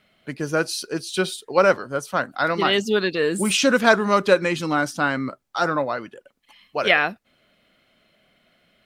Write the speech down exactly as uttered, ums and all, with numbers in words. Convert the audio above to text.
because that's it's just whatever. That's fine. I don't mind. It is what it is. We should have had remote detonation last time. I don't know why we did it. Whatever. Yeah.